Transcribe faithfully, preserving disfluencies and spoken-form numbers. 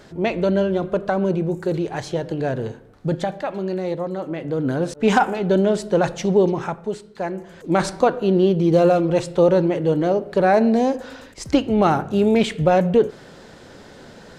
McDonald yang pertama dibuka di Asia Tenggara. Bercakap mengenai Ronald McDonald, pihak McDonald's telah cuba menghapuskan maskot ini di dalam restoran McDonald kerana stigma imej badut